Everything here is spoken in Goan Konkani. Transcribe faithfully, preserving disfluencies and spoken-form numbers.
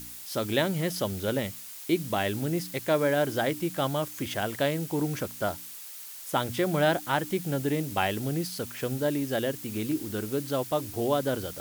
सगल्यांक हें समजलें, एक बायलमनीस एका वेळार जायतीं कामां फिशालकायेन करूंक शकता. सांगचें म्हळ्यार आर्थीक नदरेन बायलमनीस सक्षम जाली जाल्यार तिगेली उदरगत जावपाक भोव आदार जाता